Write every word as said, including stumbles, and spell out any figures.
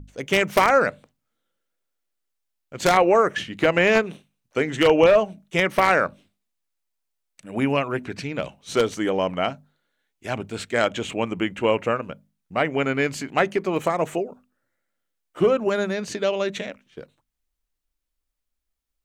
They can't fire him. That's how it works. You come in, things go well, can't fire him. And we want Rick Pitino, says the alumni. Yeah, but this guy just won the Big twelve tournament. Might win an N C double A, might get to the Final Four. Could win an N C double A championship.